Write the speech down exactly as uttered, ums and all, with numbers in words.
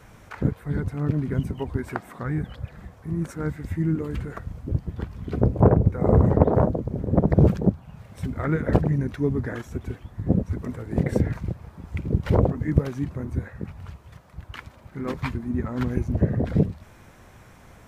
seit Feiertagen. Die ganze Woche ist jetzt frei in Israel für viele Leute. Da sind alle irgendwie Naturbegeisterte, sind unterwegs. Und überall sieht man sie. Da laufen sie wie die Ameisen.